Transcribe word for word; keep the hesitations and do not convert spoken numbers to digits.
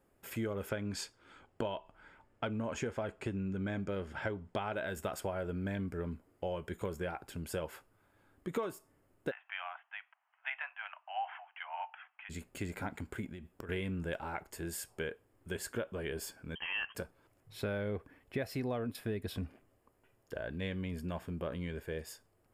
a few other things, but I'm not sure if I can remember how bad it is. That's why I remember him, or because the actor himself. Because let's be honest, they they didn't do an awful job, because you because you can't completely blame the actors, but the scriptwriters and the director. So Jesse Lawrence Ferguson. Uh, name means nothing but a new the face.